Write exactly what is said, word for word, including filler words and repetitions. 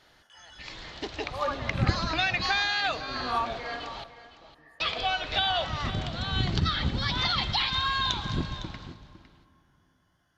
Come on, Nicole! Come on, Nicole!